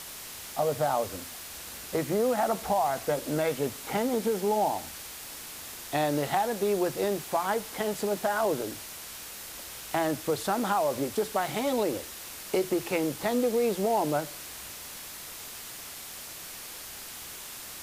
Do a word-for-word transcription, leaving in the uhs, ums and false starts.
of a thousand. If you had a part that measured ten inches long, and it had to be within five tenths of a thousand, and for somehow, if you just by handling it, it became ten degrees warmer,